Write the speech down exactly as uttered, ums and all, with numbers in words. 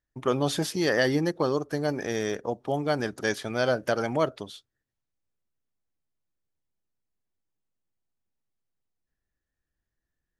ejemplo, no sé si ahí en Ecuador tengan eh, o pongan el tradicional altar de muertos.